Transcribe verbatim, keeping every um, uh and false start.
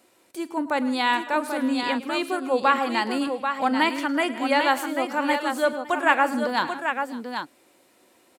T कम्पानिया गावसोरनि एमप्लयिफोरखौ बाहायनानै अननाय खाननाय गैयालासे होखारनायखौ जोबोद रागा जोंदों आं